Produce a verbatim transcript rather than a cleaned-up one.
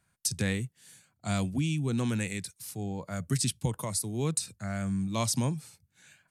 today. Uh, we were nominated for a British Podcast Award um, last month.